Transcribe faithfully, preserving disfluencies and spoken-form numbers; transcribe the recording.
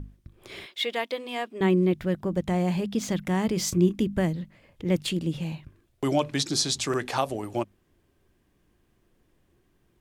श्री टाटन ने अब nine network को बताया है कि सरकार इस नीति पर लचीली है. We want businesses to recover. We want